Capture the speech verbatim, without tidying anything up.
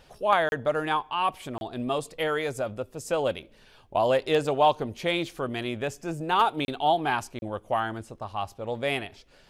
required but are now optional in most areas of the facility. While it is a welcome change for many, this does not mean all masking requirements at the hospital vanish.